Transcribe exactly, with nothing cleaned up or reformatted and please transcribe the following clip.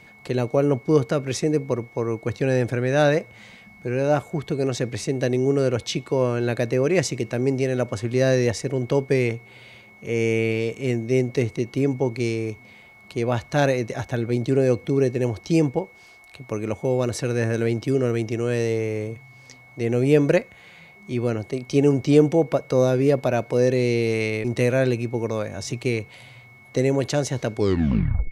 que en la cual no pudo estar presente por, por cuestiones de enfermedades, pero era justo que no se presenta ninguno de los chicos en la categoría, así que también tiene la posibilidad de hacer un tope eh, dentro de este tiempo que, que va a estar hasta el veintiuno de octubre. Tenemos tiempo, que porque los juegos van a ser desde el veintiuno al veintinueve de, de noviembre, y bueno, te, tiene un tiempo pa, todavía para poder eh, integrar el equipo cordobés, así que tenemos chance hasta poder.